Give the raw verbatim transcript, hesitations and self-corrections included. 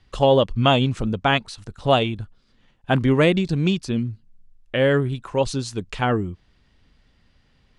call up Maine from the banks of the Clyde, and be ready to meet him ere he crosses the Carrow.